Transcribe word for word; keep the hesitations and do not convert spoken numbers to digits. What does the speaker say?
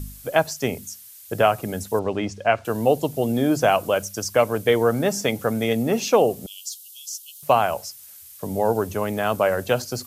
of Epstein's. The documents were released after multiple news outlets discovered they were missing from the initial files. For more, we're joined now by our Justice